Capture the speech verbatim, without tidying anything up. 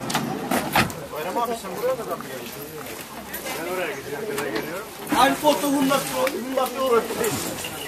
Bayram abi sen buraya kadar mı geldin? Ben oraya gidiyorum, buraya geliyorum. Aynı foto hunlatla uğraştım.